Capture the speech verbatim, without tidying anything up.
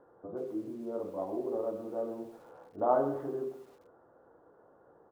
فإذ يربعون رجلا لا يشرك